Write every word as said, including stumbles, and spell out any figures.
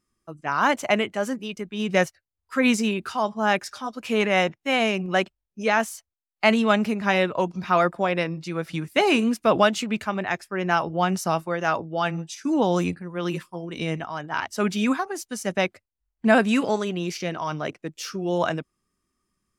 of that. And it doesn't need to be this crazy, complex, complicated thing. Like, yes, anyone can kind of open PowerPoint and do a few things, but once you become an expert in that one software, that one tool, you can really hone in on that. So do you have a specific, now have you only niched in on like the tool and the